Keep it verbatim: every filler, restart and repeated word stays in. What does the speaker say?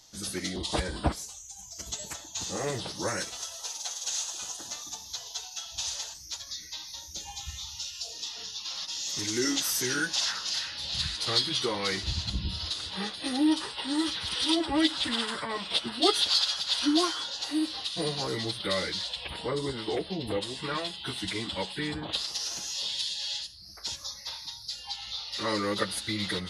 the video ends. Alright. Hello, sir. Time to die. Oh, oh, oh my god, um, what? What? Oh, I almost died. By the way, there's also levels now, because the game updated. I don't know, I got the speedy gun